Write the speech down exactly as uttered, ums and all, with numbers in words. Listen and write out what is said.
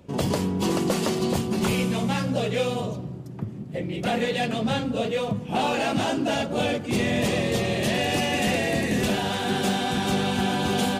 Y no mando yo, en mi barrio ya no mando yo, ahora manda cualquiera.